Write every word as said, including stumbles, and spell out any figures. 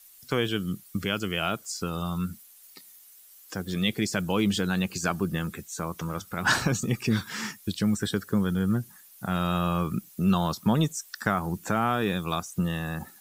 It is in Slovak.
to je, že viac a viac. Um, takže niekedy sa bojím, že na nejaký zabudnem, keď sa o tom rozpráva s niekým, že čomu sa všetkom venujeme. Uh, no, Smolnická huta je vlastne